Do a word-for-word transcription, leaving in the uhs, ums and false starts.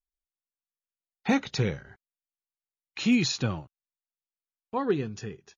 hectare, keystone, orientate.